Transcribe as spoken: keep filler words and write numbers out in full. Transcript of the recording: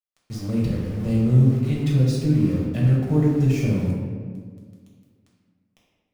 Later, they moved into a studio and recorded the show.